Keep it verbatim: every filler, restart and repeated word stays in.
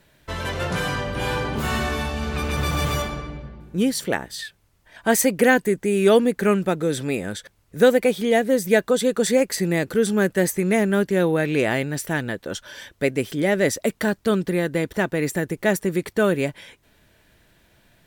Newsflash. Ασυγκράτητη η Όμικρον παγκοσμίως. δώδεκα χιλιάδες διακόσια είκοσι έξι νέα κρούσματα στη Νέα Νότια Ουαλία, ένας θάνατος. πέντε χιλιάδες εκατόν τριάντα επτά περιστατικά στη Βικτόρια